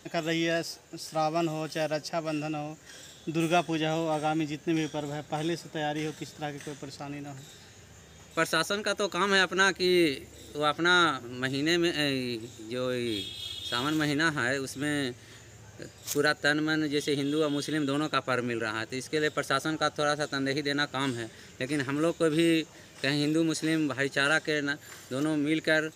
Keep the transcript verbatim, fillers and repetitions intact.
कर रही है। श्रावण हो चाहे रक्षाबंधन हो, दुर्गा पूजा हो, आगामी जितने भी पर्व है, पहले से तैयारी हो, किस तरह की कोई परेशानी ना हो। प्रशासन का तो काम है अपना कि वो अपना महीने में जो सावन महीना है उसमें पूरा तन मन, जैसे हिंदू और मुस्लिम दोनों का पर्व मिल रहा है, तो इसके लिए प्रशासन का थोड़ा सा तनदेही देना काम है। लेकिन हम लोग को भी कहीं हिंदू मुस्लिम भाईचारा के ना दोनों मिलकर